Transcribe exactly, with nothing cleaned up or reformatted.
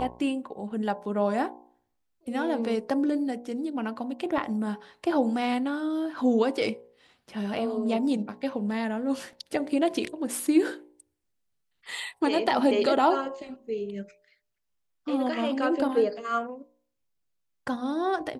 tiên của Huỳnh Lập vừa rồi á, thì nó là về Ừ. tâm linh là chính, nhưng mà nó có mấy cái đoạn mà cái hồn ma nó hù á chị. Trời ơi em không dám Ừ. nhìn mặt cái hồn ma đó luôn trong khi nó chỉ có một xíu mà nó tạo Chị hình chị cỡ thích đó. coi phim Việt. Em Ờ, có mà hay không coi dám phim coi. Việt không? Có, tại